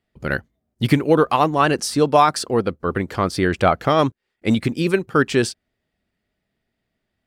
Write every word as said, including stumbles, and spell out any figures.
opener. You can order online at Sealbox or the bourbon concierge dot com, and you can even purchase